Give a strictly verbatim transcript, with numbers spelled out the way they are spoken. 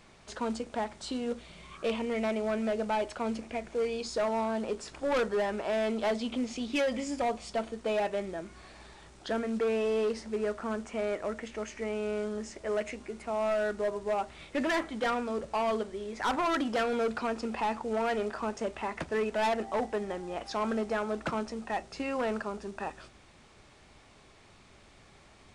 Contact Pack two, eight hundred ninety-one megabytes, Contact Pack three, so on. It's four of them, and as you can see here, this is all the stuff that they have in them. Drum and bass, video content, orchestral strings, electric guitar, blah blah blah. You're gonna have to download all of these. I've already downloaded Content Pack one and Content Pack three, but I haven't opened them yet, so I'm gonna download Content Pack two and Content Pack